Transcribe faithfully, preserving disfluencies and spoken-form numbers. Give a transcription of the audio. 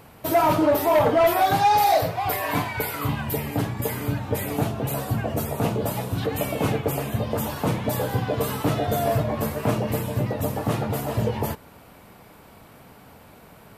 Down to the floor, y'all ready?